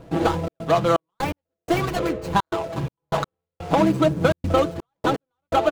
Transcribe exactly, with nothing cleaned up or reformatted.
Brother of mine, same in every town. Ponies with thirty votes.